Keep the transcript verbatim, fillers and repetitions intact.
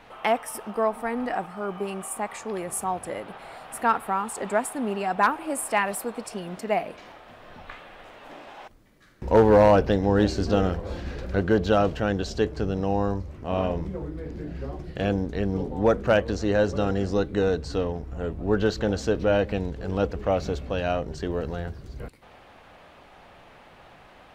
ex-girlfriend of her being sexually assaulted. Scott Frost addressed the media about his status with the team today. Overall, I think Maurice has done a, a good job trying to stick to the norm. Um, and in what practice he has done, he's looked good. So uh, we're just going to sit back and, and let the process play out and see where it lands.